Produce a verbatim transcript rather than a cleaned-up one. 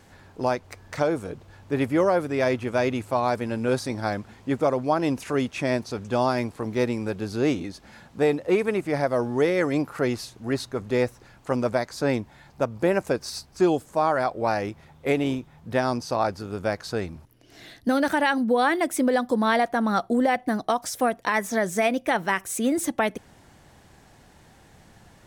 like COVID, that if you're over the age of eighty-five in a nursing home, you've got a one in three chance of dying from getting the disease, then even if you have a rare increased risk of death from the vaccine, the benefits still far outweigh any downsides of the vaccine. Noong nakaraang buwan, nagsimulang kumalat ang mga ulat ng Oxford AstraZeneca vaccine sa particular